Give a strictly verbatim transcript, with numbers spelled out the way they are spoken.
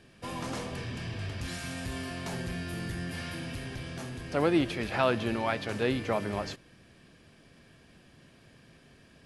So whether you choose halogen or H I D driving lights